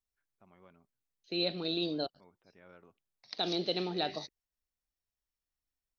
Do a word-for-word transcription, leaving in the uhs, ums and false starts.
Está muy bueno. Sí, es muy lindo. Me gustaría verlo. También tenemos eh, la costa.